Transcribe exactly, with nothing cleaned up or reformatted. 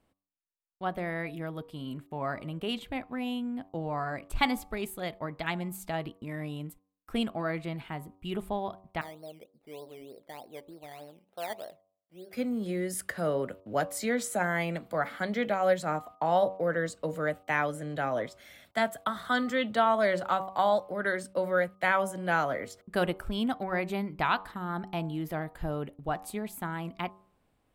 Whether you're looking for an engagement ring or tennis bracelet or diamond stud earrings, Clean Origin has beautiful diamond jewelry that you'll be wearing forever. You can use code What's Your Sign for one hundred dollars off all orders over one thousand dollars. That's one hundred dollars off all orders over one thousand dollars. Go to clean origin dot com and use our code What's Your Sign at